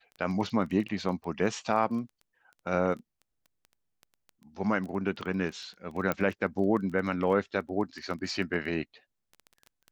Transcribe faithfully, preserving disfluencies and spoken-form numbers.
Da muss man wirklich so ein Podest haben, äh, wo man im Grunde drin ist, äh, wo dann vielleicht der Boden, wenn man läuft, der Boden sich so ein bisschen bewegt.